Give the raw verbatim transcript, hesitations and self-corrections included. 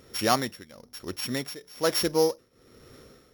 geometry nodes, which makes it flexible